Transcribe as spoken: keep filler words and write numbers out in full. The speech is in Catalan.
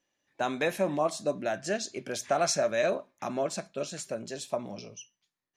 També féu molts doblatges i prestà la seva veu a molts actors estrangers famosos.